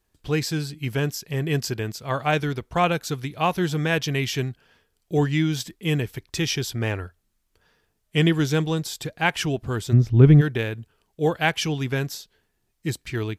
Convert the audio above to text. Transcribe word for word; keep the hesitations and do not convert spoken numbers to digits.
Places, events, and incidents are either the products of the author's imagination or used in a fictitious manner. Any resemblance to actual persons, living or dead, or actual events is purely